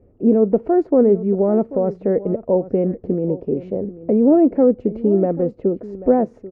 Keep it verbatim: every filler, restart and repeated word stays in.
You know, the first one is you want to foster an open communication, and you want to encourage your team members to express